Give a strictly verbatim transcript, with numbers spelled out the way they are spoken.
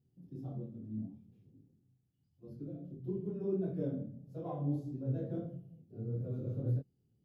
تسعة فاصلة ثمانية واحد. خلاص كده الطول كله قلنا كام؟ سبعة ونص، يبقى ده كام؟